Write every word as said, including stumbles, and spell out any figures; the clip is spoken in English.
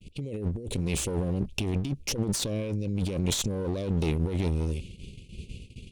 He muttered brokenly for a moment, gave a deep, troubled sigh, and then began to snore loudly and regularly.